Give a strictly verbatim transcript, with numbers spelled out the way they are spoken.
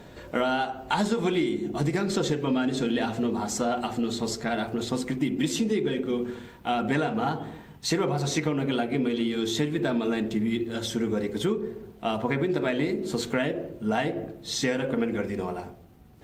र आजभोलि अधिकांश शेर्पा मानिसहरूले आफ्नो भाषा आफ्नो संस्कार आफ्नो संस्कृति बिर्सिँदै गएको बेलामा शेर्पा भाषा सिकाउनका लागि मैले यो शेर्पी तामाङ लाइन टिभी सुरु गरेको छु। पक्कै पनि तपाईँले सब्सक्राइब लाइक सेयर र कमेन्ट गरिदिनु होला।